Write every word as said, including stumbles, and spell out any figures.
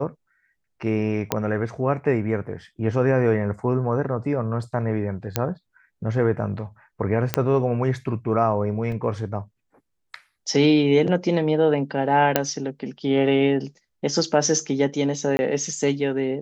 que cuando le ves jugar te diviertes. Y eso a día de hoy en el fútbol moderno, tío, no es tan evidente, ¿sabes? No se ve tanto, porque ahora está todo como muy estructurado y muy encorsetado. Sí, él no tiene miedo de encarar, hace lo que él quiere. él- Esos pases que ya tiene ese, ese sello de,